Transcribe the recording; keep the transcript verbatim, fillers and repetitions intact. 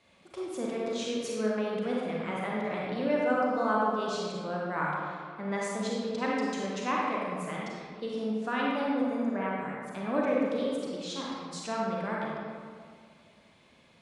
He considered the troops who remained with him as under an irrevocable obligation to go abroad, and lest they should be tempted to retract their consent, he confined them within the ramparts, and ordered the gates to be shut and strongly guarded.